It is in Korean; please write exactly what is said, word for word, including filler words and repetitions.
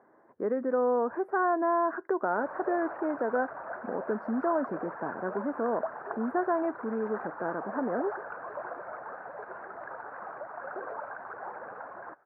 예를 들어 회사나 학교가 차별 피해자가 뭐 어떤 진정을 제기했다라고 해서 인사상의 불이익을 줬다라고 하면